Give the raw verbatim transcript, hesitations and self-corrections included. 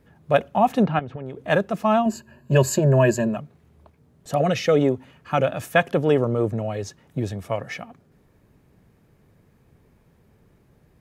But oftentimes when you edit the files, you'll see noise in them. So I want to show you how to effectively remove noise using Photoshop.